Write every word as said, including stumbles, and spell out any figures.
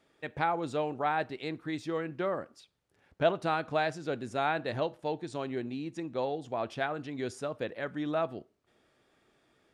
Power Zone ride to increase your endurance. Peloton classes are designed to help focus on your needs and goals while challenging yourself at every level.